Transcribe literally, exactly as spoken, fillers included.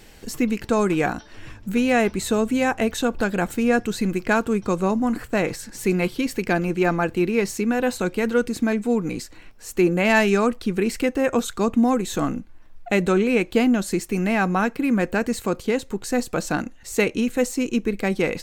Στη Βικτόρια. Βία επεισόδια έξω από τα γραφεία του Συνδικάτου Οικοδόμων χθες. Συνεχίστηκαν οι διαμαρτυρίες σήμερα στο κέντρο της Μελβούρνης. Στη Νέα Υόρκη βρίσκεται ο Σκοτ Μόρισον. Εντολή εκένωση στη Νέα Μάκρη μετά τις φωτιές που ξέσπασαν. Σε ύφεση οι πυρκαγιές.